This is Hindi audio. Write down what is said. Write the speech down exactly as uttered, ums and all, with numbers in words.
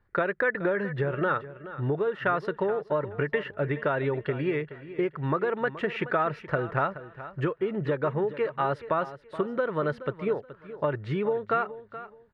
करकटगढ़ झरना मुगल शासकों और ब्रिटिश अधिकारियों के लिए एक मगरमच्छ शिकार स्थल था, जो इन जगहों के आसपास सुंदर वनस्पतियों और जीवों का